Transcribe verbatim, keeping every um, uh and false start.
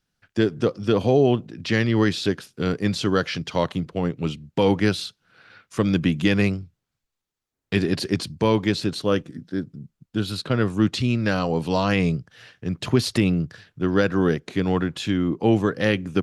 The the the whole January sixth uh, insurrection talking point was bogus from the beginning. It, it's it's bogus. It's like it, there's this kind of routine now of lying and twisting the rhetoric in order to over egg the